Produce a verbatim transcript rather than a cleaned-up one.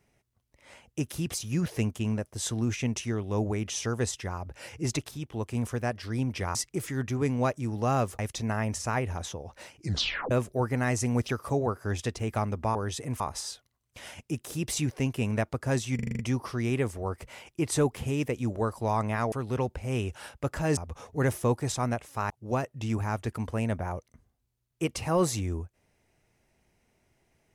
It keeps you thinking that the solution to your low-wage service job is to keep looking for that dream job if you're doing what you love, five to nine side hustle, instead of organizing with your coworkers to take on the bars and fuss. It keeps you thinking that because you do creative work, it's okay that you work long hours for little pay because or to focus on that five. What do you have to complain about? It tells you